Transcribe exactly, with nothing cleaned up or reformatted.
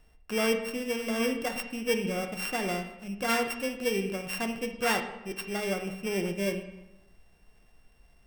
glowed through the low, dusty window of the cellar and danced and gleamed on something bright which lay on the floor within.